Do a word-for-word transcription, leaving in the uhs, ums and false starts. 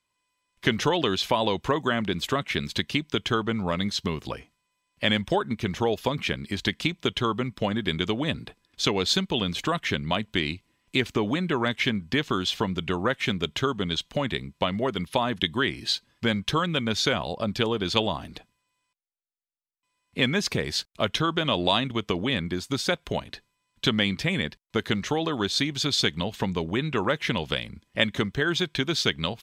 Controllers follow programmed instructions to keep the turbine running smoothly. An important control function is to keep the turbine pointed into the wind. So a simple instruction might be, if the wind direction differs from the direction the turbine is pointing by more than five degrees, then turn the nacelle until it is aligned. In this case, a turbine aligned with the wind is the set point. To maintain it, the controller receives a signal from the wind directional vane and compares it to the signal